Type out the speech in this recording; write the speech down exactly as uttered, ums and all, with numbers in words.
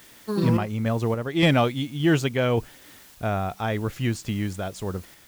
mm-hmm. in my emails or whatever. You know, years ago, uh, I refused to use that sort of